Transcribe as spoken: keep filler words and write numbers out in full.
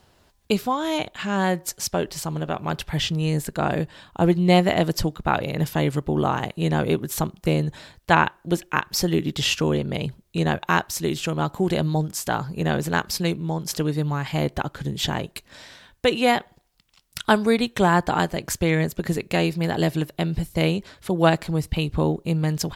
If I had spoke to someone about my depression years ago, I would never ever talk about it in a favourable light. You know, it was something that was absolutely destroying me, you know, absolutely destroying me. I called it a monster, you know, it was an absolute monster within my head that I couldn't shake. But yet, I'm really glad that I had that experience because it gave me that level of empathy for working with people in mental